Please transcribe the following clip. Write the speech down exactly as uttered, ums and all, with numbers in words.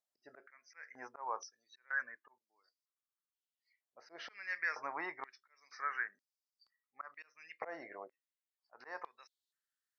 идти до конца и не сдаваться, невзирая на итог боя. Мы совершенно не обязаны выигрывать в каждом сражении. Мы обязаны не проигрывать, а для этого достаточно